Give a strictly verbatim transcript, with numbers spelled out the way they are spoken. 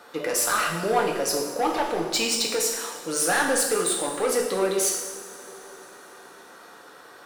harmônicas ou contrapontísticas usadas pelos compositores